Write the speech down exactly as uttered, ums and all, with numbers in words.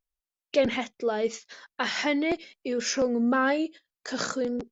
genhedlaeth, a hynny yw rhwng Mai, cychwyn